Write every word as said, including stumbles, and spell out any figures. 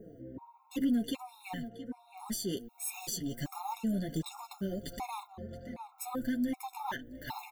日々の気分や、もし生死に関わるような出来事が起きたら、その考え方は変える